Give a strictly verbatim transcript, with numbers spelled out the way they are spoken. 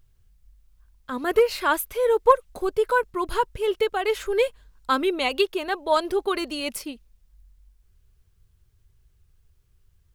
আমাদের স্বাস্থ্যের ওপর ক্ষতিকর প্রভাব ফেলতে পারে শুনে আমি ম্যাগি কেনা বন্ধ করে দিয়েছি।